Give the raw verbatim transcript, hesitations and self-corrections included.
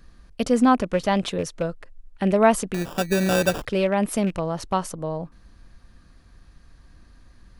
It is not a pretentious book, and the recipes have been made as clear and simple as possible.